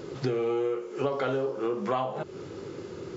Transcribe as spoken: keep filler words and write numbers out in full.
The low color brown.